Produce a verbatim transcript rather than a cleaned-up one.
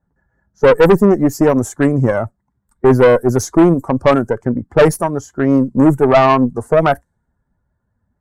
So everything that you see on the screen here is a, is a screen component that can be placed on the screen, moved around. The format